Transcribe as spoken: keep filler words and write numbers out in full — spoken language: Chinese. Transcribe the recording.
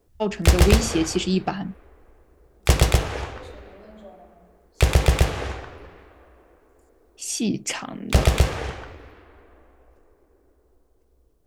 造成的威胁其实一般。细长的。